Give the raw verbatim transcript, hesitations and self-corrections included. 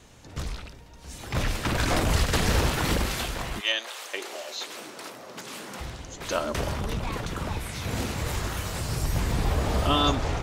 Again, eight walls. It's dialogue. Um,